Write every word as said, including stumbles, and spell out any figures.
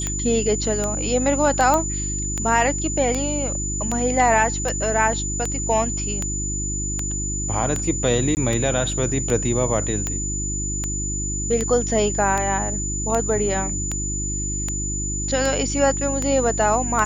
ठीक है, चलो ये मेरे को बताओ, भारत की पहली महिला राष्ट्रप, राष्ट्रपति कौन थी? भारत की पहली महिला राष्ट्रपति प्रतिभा पाटिल थी। बिल्कुल सही कहा यार, बहुत बढ़िया। चलो इसी बात पे मुझे ये बताओ,